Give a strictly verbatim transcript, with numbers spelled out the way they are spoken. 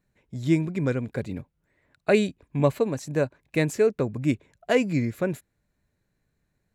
ꯌꯦꯡꯕꯒꯤ ꯃꯔꯝ ꯀꯔꯤꯅꯣ? ꯑꯩ ꯃꯐꯝ ꯑꯁꯤꯗ ꯀꯦꯟꯁꯦꯜ ꯇꯧꯕꯒꯤ ꯑꯩꯒꯤ ꯔꯤꯐꯟ